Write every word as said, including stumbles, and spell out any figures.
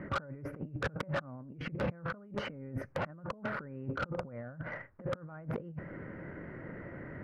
produce that you cook at home, you should carefully choose chemical-free cookware that provides a